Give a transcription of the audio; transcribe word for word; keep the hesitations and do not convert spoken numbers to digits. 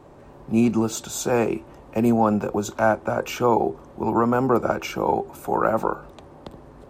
Needless to say, anyone that was at that show will remember that show forever.